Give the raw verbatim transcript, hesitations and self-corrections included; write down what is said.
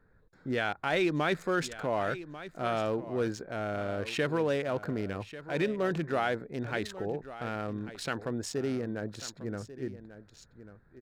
Yeah, I my first car uh, was uh, Chevrolet El Camino. I didn't learn to drive in high school. Um, 'cause I'm from the city, and I just, you know, it,